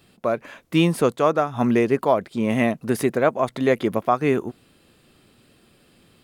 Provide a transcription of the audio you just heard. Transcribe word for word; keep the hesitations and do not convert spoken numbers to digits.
پر تین سو چودہ حملے ریکارڈ کیے ہیں۔ دوسری طرف آسٹریلیا کے وفاقی